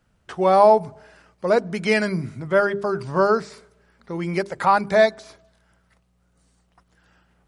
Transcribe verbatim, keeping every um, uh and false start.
twelve. But let's begin in the very first verse so we can get the context.